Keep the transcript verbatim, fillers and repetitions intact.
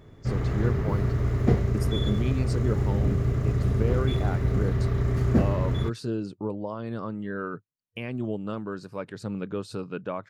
So to your point, it's the convenience of your home. It's very accurate uh, versus relying on your annual numbers. If like you're someone that goes to the doctor